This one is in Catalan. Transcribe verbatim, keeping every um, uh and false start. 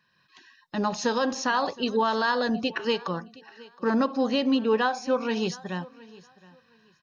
En el segon salt igualà l'antic rècord, però no pogué millorar el seu registre.